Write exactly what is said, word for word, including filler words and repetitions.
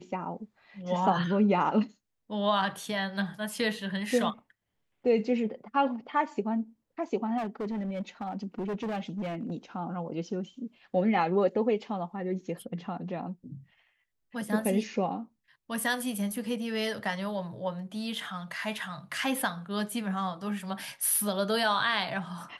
下午，这嗓子都哇哑了。哇，天呐，那确实很对爽。对，就是他他喜欢他喜欢他的歌在那边唱，就比如说这段时间你唱，然后我就休息，我们俩如果都会唱的话，就一起合唱，这样子就很我想起，爽。我想起以前去 K T V，感觉我们我们第一场开场开嗓歌基本上都是什么死了都要爱，然后